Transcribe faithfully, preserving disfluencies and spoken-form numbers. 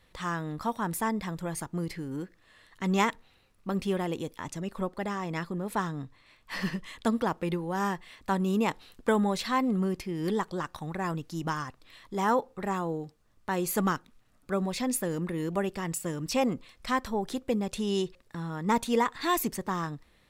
ทางข้อความสั้นทางโทรศัพท์มือถืออันเนี้ยบางทีรายละเอียดอาจจะไม่ครบก็ได้นะคุณผู้ฟัง ต้องกลับไปดูว่าตอนนี้เนี่ยโปรโมชั่นมือถือหลักๆของเราเนี่ยกี่บาทแล้วเราไปสมัครโปรโมชั่นเสริมหรือบริการเสริมเช่นค่าโทรคิดเป็นนาทีนาทีละห้าสิบสตางค์